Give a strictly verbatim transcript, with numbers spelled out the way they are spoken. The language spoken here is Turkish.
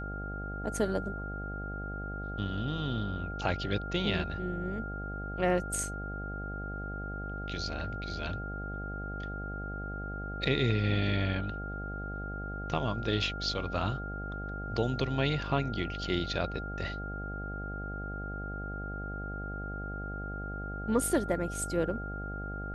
Hatırladım. Hmm, takip ettin Hı yani. hı. Evet. Güzel, güzel. Ee, tamam, değişik bir soru daha. Dondurmayı hangi ülke icat etti? Mısır demek istiyorum.